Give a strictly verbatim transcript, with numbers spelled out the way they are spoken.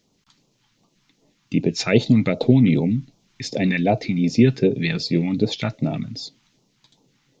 Die Bezeichnung Bathonium ist eine latinisierte Version des Stadtnamens.